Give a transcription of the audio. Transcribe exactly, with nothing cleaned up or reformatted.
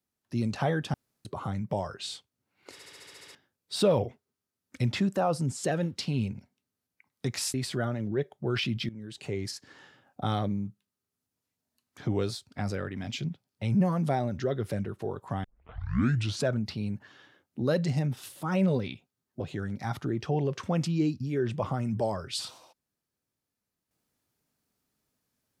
the entire time he was behind bars. So, in two thousand seventeen, surrounding Rick Wershe Junior's case, um, who was, as I already mentioned, a nonviolent drug offender for a crime at age seventeen, led to him finally hearing after a total of twenty-eight years behind bars.